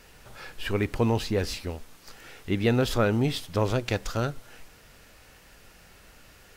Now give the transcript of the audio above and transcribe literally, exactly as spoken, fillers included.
sur les prononciations. Eh bien, Nostradamus, dans un quatrain,